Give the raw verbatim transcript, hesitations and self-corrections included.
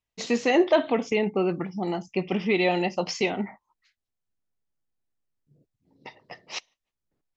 sesenta por ciento de personas que prefirieron esa opción.